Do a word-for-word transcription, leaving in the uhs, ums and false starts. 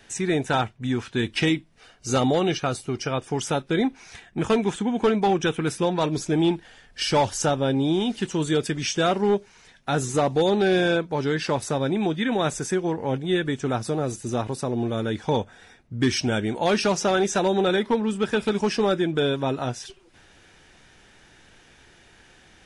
سیر این طرح بیفته، کی زمانش هست و چقدر فرصت داریم، میخوایم گفتگو بکنیم با حجت الاسلام و المسلمین شاه سونی که توضیحات بیشتر رو از زبان باجای شاه سونی مدیر مؤسسه قرآنی بیت الاحزان حضرت زهرا سلام الله علیها بشنویم. آقای شاه سونی سلام علیکم، روز بخیر، خیلی خوش اومدین به والعصر.